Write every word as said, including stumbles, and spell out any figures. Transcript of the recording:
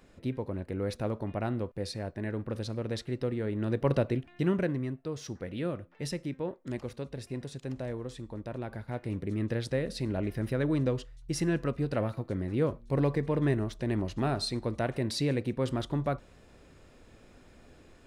equipo con el que lo he estado comparando, pese a tener un procesador de escritorio y no de portátil, tiene un rendimiento superior. Ese equipo me costó trescientos setenta euros sin contar la caja que imprimí en tres D, sin la licencia de Windows y sin el propio trabajo que me dio, por lo que por menos tenemos más, sin contar que en sí el equipo es más compacto